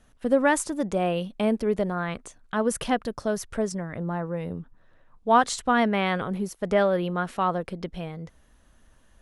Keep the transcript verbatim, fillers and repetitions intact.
For the rest of the day and through the night, I was kept a close prisoner in my room, watched by a man on whose fidelity my father could depend.